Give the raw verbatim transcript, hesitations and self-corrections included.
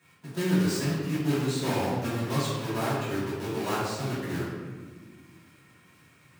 If they are the same people we saw, then we must provide her before the last sun appeared.